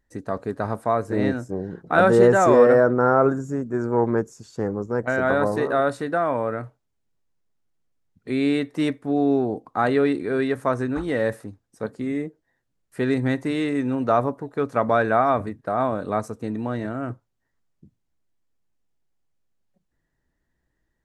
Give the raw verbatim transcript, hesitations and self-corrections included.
e tal que ele tava Sim, fazendo. sim. A Aí eu achei da D S E é hora. análise e desenvolvimento de sistemas, né? Que Aí você tá aí eu achei, aí falando. eu achei da hora. E tipo, aí eu, eu ia fazer no I F. Só que, felizmente, não dava porque eu trabalhava e tal. Lá só tinha de manhã.